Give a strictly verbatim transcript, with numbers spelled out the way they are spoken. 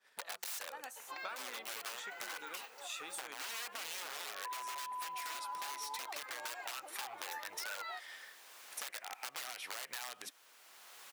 Ben de input teşekkür ederim. Şey söyleyeyim.